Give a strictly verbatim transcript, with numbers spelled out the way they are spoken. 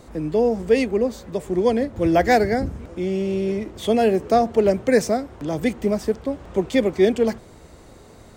en dos vehículos, dos furgones, con la carga, y son alertados por la empresa, las víctimas, ¿cierto? ¿Por qué? Porque dentro de las